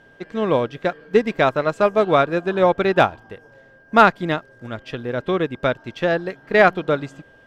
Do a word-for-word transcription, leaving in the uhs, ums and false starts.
tecnologica dedicata alla salvaguardia delle opere d'arte. Machina, un acceleratore di particelle creato dall'Istituto